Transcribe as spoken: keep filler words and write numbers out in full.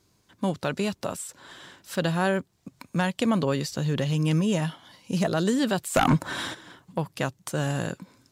motarbetas. För det här märker man då just hur det hänger med i hela livet sen. Och att eh,